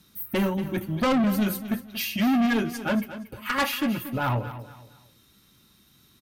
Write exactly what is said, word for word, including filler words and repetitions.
filled with roses, petunias, and passion flowers.